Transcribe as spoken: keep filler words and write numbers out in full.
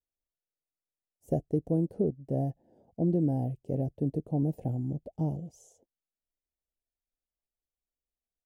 Sätt dig på en kudde om du märker att du inte kommer framåt alls.